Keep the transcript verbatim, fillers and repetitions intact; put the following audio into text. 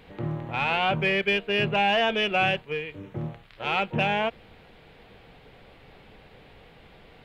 My baby says I am a lightweight. Sometimes